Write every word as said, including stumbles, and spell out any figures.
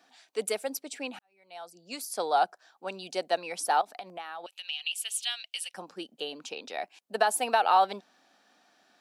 The difference between how your nails used to look when you did them yourself and now with the Mani system is a complete game changer. The best thing about Olive and